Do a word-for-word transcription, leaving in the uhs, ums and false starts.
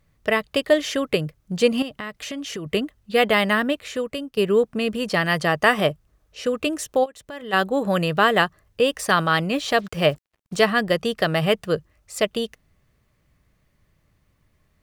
practical shooting, जिन्हें action shooting या dynamic shooting के रूप में भी जाना जाता है, शूटिंग स्पोर्ट्स पर लागू होने वाला एक सामान्य शब्द है जहाँ गति का महत्व सटीक